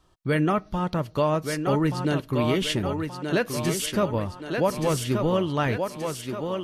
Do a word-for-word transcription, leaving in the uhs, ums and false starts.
were not part of God's original creation. Let's discover what was the world like.